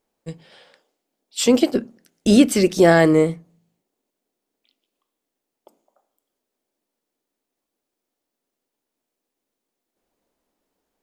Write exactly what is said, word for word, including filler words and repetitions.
Çünkü de- iyi trik yani.